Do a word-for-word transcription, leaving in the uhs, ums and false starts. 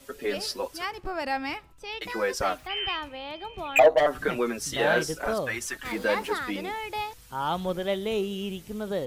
European slot. Takeaways are South African women's C S has basically then just been